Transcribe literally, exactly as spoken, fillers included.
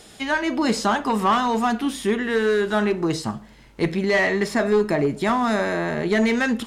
Et dans les bouessins qu'on vend, on vend tout seul euh, dans les bouessins. Et puis le, le saveux calétian, il euh, y en a même